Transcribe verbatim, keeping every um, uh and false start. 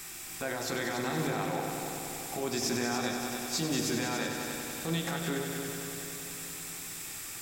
だがそれが何であろう、口実であれ真実であれ、とにかく